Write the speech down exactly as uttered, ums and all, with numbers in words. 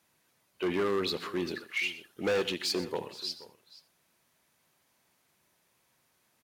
The years of research, the magic symbols.